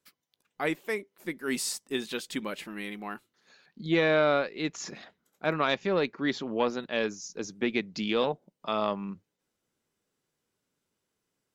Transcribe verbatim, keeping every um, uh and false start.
I think the Grease is just too much for me anymore. Yeah, it's... I don't know. I feel like Grease wasn't as, as big a deal. Um,